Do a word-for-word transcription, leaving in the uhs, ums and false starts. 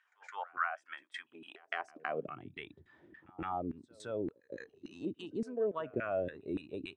sexual harassment to be asked out on a date. Um, so, uh, isn't there like a, a,